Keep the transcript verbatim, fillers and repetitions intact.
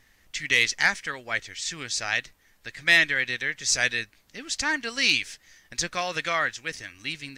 Two days after Whiter's suicide, the commander editor decided it was time to leave, and took all the guards with him, leaving